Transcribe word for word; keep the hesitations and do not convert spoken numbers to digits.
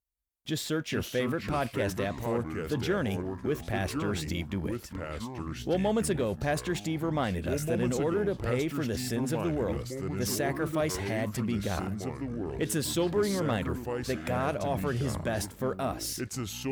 Just search your Just favorite search your podcast favorite app for podcast The Journey app with Pastor Journey Steve DeWitt. Pastor Steve well, moments ago, Pastor Steve reminded us well, that in order ago, to pay Pastor for the Steve sins of the world, the sacrifice had to be God. It's a sobering reminder that God offered His best for us. It's a